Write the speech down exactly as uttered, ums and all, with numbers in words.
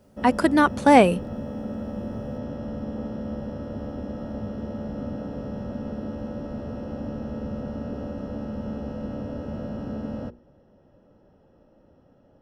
I could not play.